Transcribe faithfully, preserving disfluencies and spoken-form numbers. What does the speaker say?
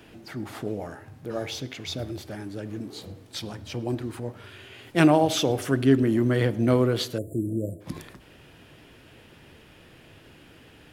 through four. There are six or seven stanzas I didn't select, so one through four. And also, forgive me, you may have noticed that the uh,